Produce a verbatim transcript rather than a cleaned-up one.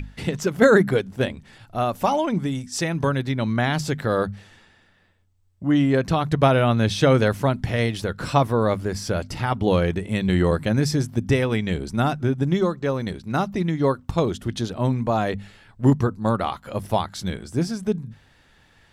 It's a very good thing. Uh, following the San Bernardino massacre, we uh, talked about it on this show, their front page, their cover of this uh, tabloid in New York. And this is the Daily News, not the, the New York Daily News, not the New York Post, which is owned by Rupert Murdoch of Fox News. This is the